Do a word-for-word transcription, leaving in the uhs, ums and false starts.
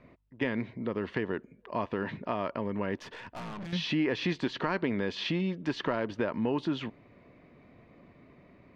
again, another favorite author, uh, Ellen White, um, mm-hmm. she, as she's describing this, she describes that Moses